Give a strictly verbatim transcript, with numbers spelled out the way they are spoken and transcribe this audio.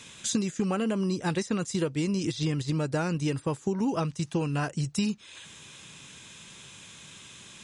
Sy ny fiomanana amin'ny andraisana Antsirabe ny G M J Mada andian'ny fahafolo amin'ity taona ity.